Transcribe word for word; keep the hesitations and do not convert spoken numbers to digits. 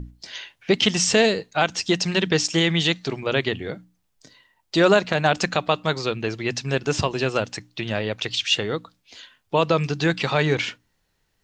Ve kilise artık yetimleri besleyemeyecek durumlara geliyor. Diyorlar ki hani artık kapatmak zorundayız. Bu yetimleri de salacağız artık. Dünyaya yapacak hiçbir şey yok. Bu adam da diyor ki hayır.